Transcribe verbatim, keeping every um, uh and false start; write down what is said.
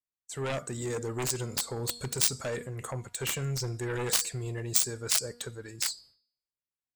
Throughout the year, the residence halls participate in competitions and various community service activities.